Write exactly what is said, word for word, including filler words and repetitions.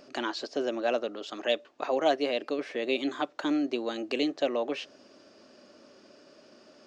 ganacsatada magaalada Dhuusamareeb. Waxa uu raadiyaha erga u sheegay in habkan diiwaangelinta loogu